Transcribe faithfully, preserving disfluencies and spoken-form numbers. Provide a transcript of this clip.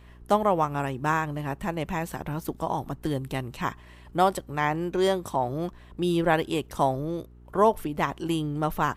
ต้องระวังอะไรบ้างนะคะท่านนายแพทย์สาธารณสุขก็ออกมาเตือนกันค่ะนอกจากนั้นเรื่องของมีรายละเอียดของโรคฝีดาษลิงมาฝาก